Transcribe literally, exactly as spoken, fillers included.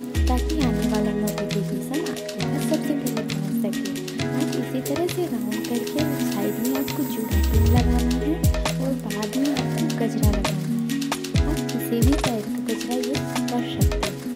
ताकि आने वाला नोटिफिकेशन आपको सबसे पहले पहुंच सके। आप इसी तरह से राउंड करके साइड में आपको जूड़ा पिन लगाना है और बाद में आपको गजरा लगाना है। आप किसी भी टाइप का गजरा यूज कर सकते हैं।